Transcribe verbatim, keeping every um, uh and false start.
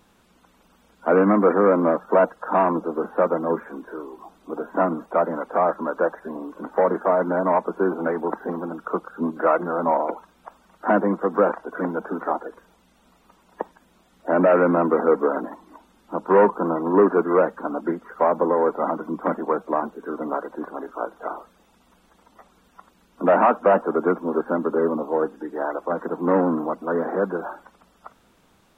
I remember her in the flat calms of the Southern Ocean, too, with the sun starting to tar from her deck seams, and forty-five men, officers, and able seamen, and cooks, and gardener, and all, panting for breath between the two tropics. And I remember her burning, a broken and looted wreck on the beach far below us, one hundred twenty west longitude and latitude twenty-five south. And I harked back to the dismal December day when the voyage began. If I could have known what lay ahead,